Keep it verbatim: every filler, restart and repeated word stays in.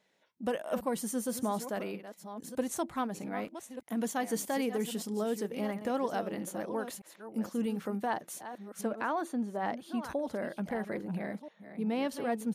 But of course, this is a small study, but it's still promising, right? And besides the study, there's just loads of anecdotal evidence that it works, including from vets. So Allison's vet, he told her, I'm paraphrasing here, you may have read some